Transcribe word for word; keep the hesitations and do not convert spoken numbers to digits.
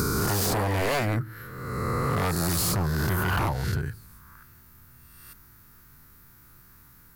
That is some difficulty.